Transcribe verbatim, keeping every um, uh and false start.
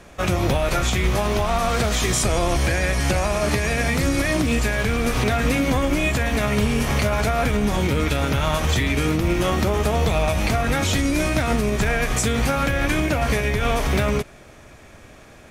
私は私そうでだけ夢見てる何も見てないかかるの無駄な自分のことが悲しむなんて疲れるだけよ。